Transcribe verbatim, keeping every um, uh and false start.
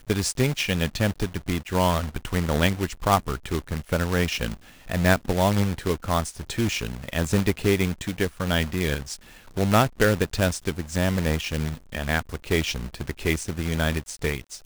The distinction attempted to be drawn between the language proper to a confederation and that belonging to a constitution, as indicating two different ideas, will not bear the test of examination and application to the case of the United States.